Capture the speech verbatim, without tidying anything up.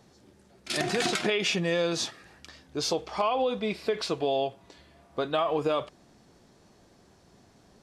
Anticipation is this will probably be fixable, but not without